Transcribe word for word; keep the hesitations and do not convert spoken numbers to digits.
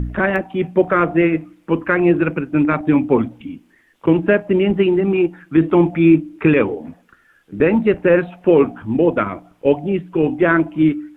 kajaki, pokazy, spotkanie z reprezentacją Polski. Koncerty między innymi wystąpi Kleo. Będzie też folk, moda, ognisko, wianki,